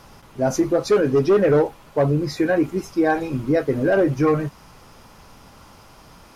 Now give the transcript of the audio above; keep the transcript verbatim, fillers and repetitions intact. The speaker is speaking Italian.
La situazione degenerò quando i missionari cristiani inviati nella regione